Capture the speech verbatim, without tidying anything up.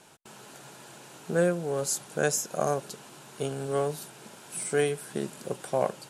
May was passed out in rows three feet apart.